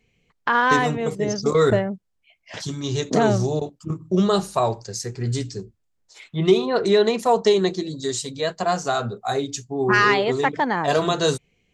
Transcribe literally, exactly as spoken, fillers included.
Teve Ai, um meu Deus do professor céu. que me Não. reprovou por uma falta, você acredita? E nem eu, e eu nem faltei naquele dia, eu cheguei atrasado. Aí, tipo, Ah, eu, é eu lembro, era sacanagem. uma das